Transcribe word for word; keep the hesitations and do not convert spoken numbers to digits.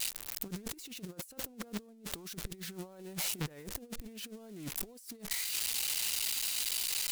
В две тысячи двадцатом году они тоже переживали, и до этого переживали, и после.